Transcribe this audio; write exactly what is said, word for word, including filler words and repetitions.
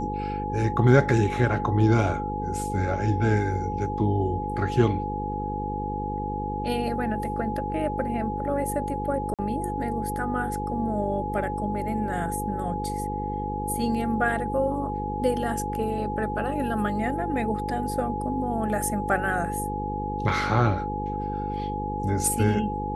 eh, comida callejera, comida este, ahí de, de tu región. Eh, bueno, te cuento que, por ejemplo, ese tipo de comida me gusta más como para comer en las noches. Sin embargo, de las que preparan en la mañana, me gustan son como las empanadas. Ajá. Este, Sí.